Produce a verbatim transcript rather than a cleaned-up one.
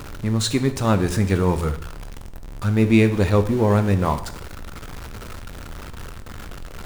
You must give me time to think it over. I may be able to help you or I may not.